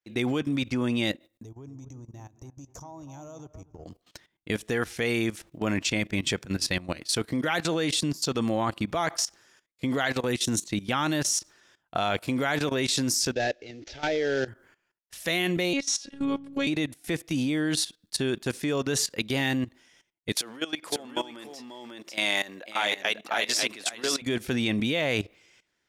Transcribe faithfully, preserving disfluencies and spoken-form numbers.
they wouldn't be doing it. They wouldn't be doing that. They'd be calling out other people if their fave won a championship in the same way. So congratulations to the Milwaukee Bucks. Congratulations to Giannis. Uh, congratulations to that entire fan base who have waited fifty years to, to feel this again. It's a really cool, a really moment, cool moment, and, and I, I, I just I, think it's I really good for the N B A